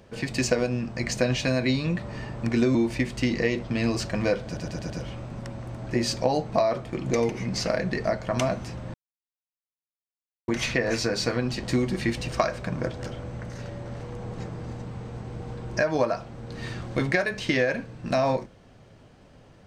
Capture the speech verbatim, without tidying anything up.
fifty-seven extension ring, glue fifty-eight mils converter. This all part will go inside the Acromat, which has a seventy-two to fifty-five converter. Et voila! We've got it here. Now